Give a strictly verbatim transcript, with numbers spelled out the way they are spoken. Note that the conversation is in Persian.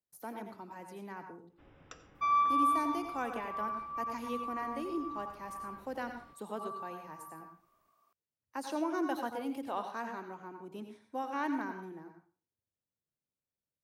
داستان امکان پذیر نبود. نویسنده، کارگردان و تهیه کننده این پادکست هم خودم زوها زوکایی هستم. از شما هم به خاطر اینکه تا آخر همراه هم بودین واقعا ممنونم.